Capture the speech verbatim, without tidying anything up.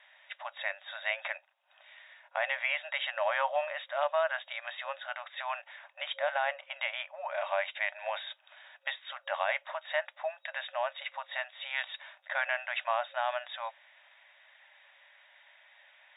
Prozent zu senken. Eine wesentliche Neuerung ist aber, dass die Emissionsreduktion nicht allein in der E U erreicht werden muss. Bis zu drei Prozentpunkte des neunzig Prozent Ziels können durch Maßnahmen zur